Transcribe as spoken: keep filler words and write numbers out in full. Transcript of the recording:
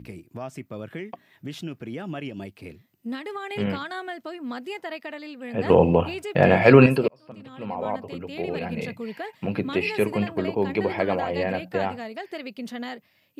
வாசிப்பவர்கள் Vishnu Priya, Maria Michael. நடுவானில் காணாமல் போய் மத்திய தரைக்கடலில் விழுந்த يعني حلو ان انتوا اصلا بتاكلوا مع بعض كلكم، يعني ممكن تشتركوا انتوا كلكم وتجيبوا حاجه معينه بتاع